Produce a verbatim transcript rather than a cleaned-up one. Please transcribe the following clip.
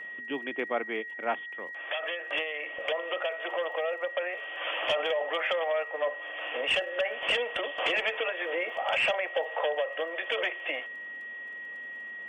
উদ্যোগ নিতে পারবে রাষ্ট্র। তাদের যে দণ্ড কার্যকর করার ব্যাপারে তাদের অগ্রসর হওয়ার কোনো নিষেধ নাই, কিন্তু এর ভিতরে যদি আসামি পক্ষ বা দণ্ডিত ব্যক্তি